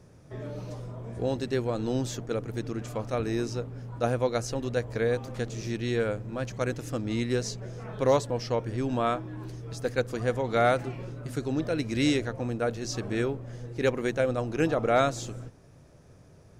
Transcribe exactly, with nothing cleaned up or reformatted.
Ontem teve o anúncio pela Prefeitura de Fortaleza da revogação do decreto que atingiria mais de quarenta famílias próximo ao Shopping Rio Mar. Esse decreto foi revogado e foi com muita alegria que a comunidade recebeu. Queria aproveitar e mandar um grande abraço